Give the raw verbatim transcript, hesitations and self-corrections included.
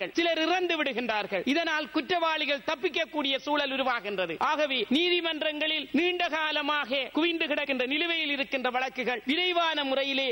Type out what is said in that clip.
சிலர் இறந்து விடுகின்றார்கள். இதனால் குற்றவாளிகள் தப்பிக்கக்கூடிய சூழல் உருவாகின்றது. ஆகவே நீதிமன்றங்களில் நீண்ட காலமாக குவிந்து கிடக்கின்ற நிலுவையில் இருக்கின்ற வழக்குகள் விரைவான முறையிலே